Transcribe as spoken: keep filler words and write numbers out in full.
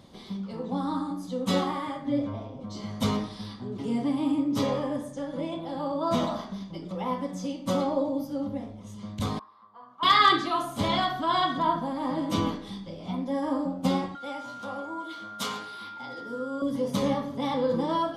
It wants to ride the edge. I'm giving just a little, then gravity pulls the rest. Find yourself a lover, they end up at this road, and lose yourself that love.